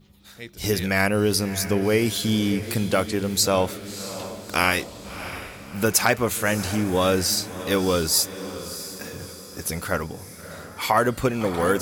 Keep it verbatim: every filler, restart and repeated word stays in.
his mannerisms, the way he conducted himself, I, the type of friend he was, it was, it's incredible. Hard to put into words.